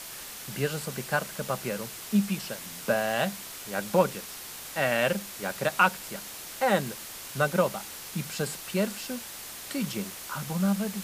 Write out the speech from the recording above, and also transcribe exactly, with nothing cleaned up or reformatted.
Bierze sobie kartkę papieru i pisze B jak bodziec, R jak reakcja, N nagroda. I przez pierwszy tydzień albo nawet